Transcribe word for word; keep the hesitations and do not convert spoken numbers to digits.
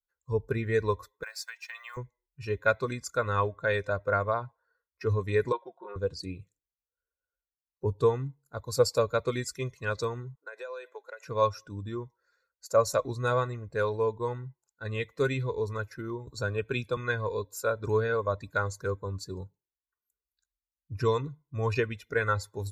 ho priviedlo k presvedčeniu, že katolícka náuka je tá pravá, čo ho viedlo ku konverzii. Potom, ako sa stal katolíckym kňazom, naďalej pokračoval v štúdiu, stal sa uznávaným teológom a niektorí ho označujú za neprítomného otca druhého vatikánskeho koncilu. John môže byť pre nás povzbudením